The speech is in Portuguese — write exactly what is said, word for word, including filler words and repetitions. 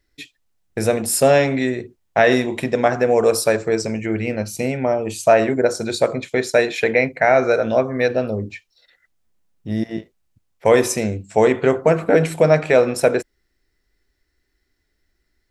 exame de sangue. Aí o que mais demorou a sair foi o exame de urina, assim, mas saiu, graças a Deus, só que a gente foi sair, chegar em casa, era nove e meia da noite. E foi assim, foi preocupante porque a gente ficou naquela, não sabia